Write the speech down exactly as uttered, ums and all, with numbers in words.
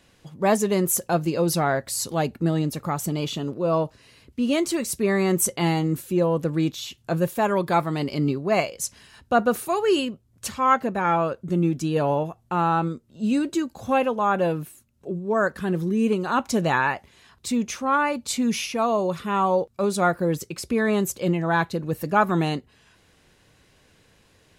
residents of the Ozarks, like millions across the nation, will begin to experience and feel the reach of the federal government in new ways. But before we talk about the New Deal, um, you do quite a lot of work kind of leading up to that to try to show how Ozarkers experienced and interacted with the government